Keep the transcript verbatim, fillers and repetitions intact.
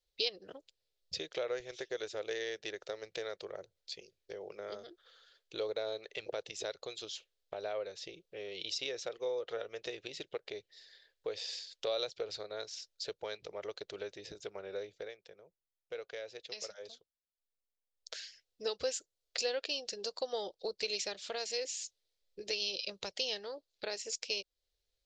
bien, ¿no? Sí, claro, hay gente que le sale directamente natural, sí, de una Ujú. logran empatizar con sus palabras, sí, eh, y sí, es algo realmente difícil porque pues todas las personas se pueden tomar lo que tú les dices de manera diferente, ¿no? Pero ¿qué has hecho para Exacto. eso? No, pues claro que intento como utilizar frases de empatía, ¿no? Frases que